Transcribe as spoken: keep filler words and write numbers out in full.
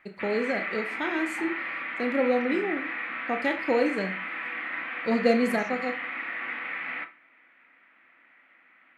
Qualquer coisa eu faço, sem problema nenhum. Qualquer coisa. Organizar qualquer